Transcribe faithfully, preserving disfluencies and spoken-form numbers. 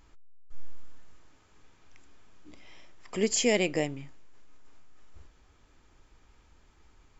включи оригами